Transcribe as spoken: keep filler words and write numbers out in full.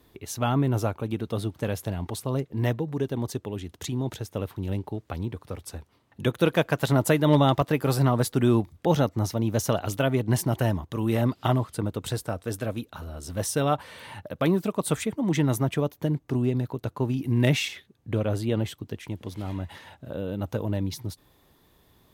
i s vámi na základě dotazů, které jste nám poslali, nebo budete moci položit přímo přes telefonní linku paní doktorce. Doktorka Kateřina Cajdamová, Patrik Rozehnal ve studiu, pořad nazvaný Vesele a zdravě, dnes na téma průjem. Ano, chceme to přestát ve zdraví a z vesela. Paní doktorko, co všechno může naznačovat ten průjem jako takový, než dorazí a než skutečně poznáme na té oné místnosti?